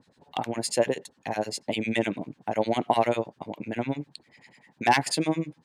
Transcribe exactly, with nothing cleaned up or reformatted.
I want to set it as a minimum. I don't want auto, I want minimum. Maximum,